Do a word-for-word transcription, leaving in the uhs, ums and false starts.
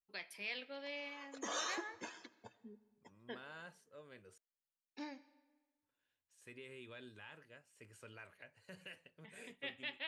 ¿Cachai algo de, de Más o menos. Series igual largas, sé que son largas. Porque